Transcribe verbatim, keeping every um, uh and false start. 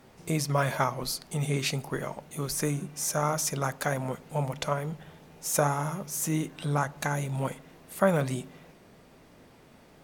is my house in Haitian Creole. You will say, ça c'est la caille moi. One more time. Ça c'est la caille moi. Finally,